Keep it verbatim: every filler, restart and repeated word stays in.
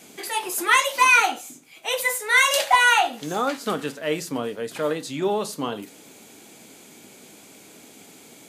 Looks like a smiley face! It's a smiley face! No, it's not just a smiley face, Charlie. It's your smiley face.